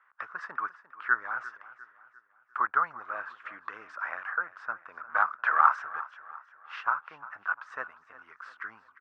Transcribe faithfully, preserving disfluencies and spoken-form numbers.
I listened with curiosity, for during the last few days I had heard something about Tarasovich, shocking and upsetting in the extreme.